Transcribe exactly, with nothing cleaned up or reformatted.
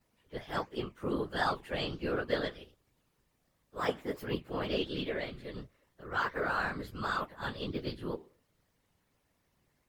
to help improve valve train durability. Like the three point eight liter engine, the rocker arms mount on individual